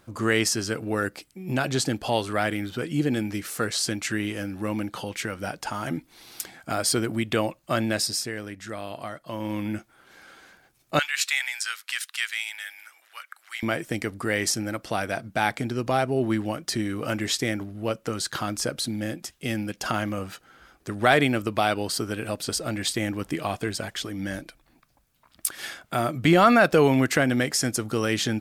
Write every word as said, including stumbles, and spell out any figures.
grace is at work, not just in Paul's writings, but even in the first century and Roman culture of that time, uh, so that we don't unnecessarily draw our own understandings of gift-giving and what we might think of grace and then apply that back into the Bible. We want to understand what those concepts meant in the time of the writing of the Bible so that it helps us understand what the authors actually meant. Uh, beyond that, though, when we're trying to make sense of Galatians,